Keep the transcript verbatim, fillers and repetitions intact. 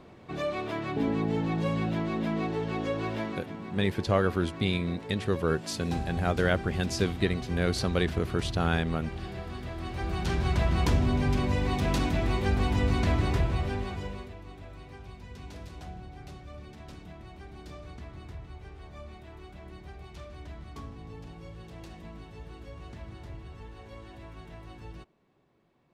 Many photographers being introverts and, and how they're apprehensive getting to know somebody for the first time. And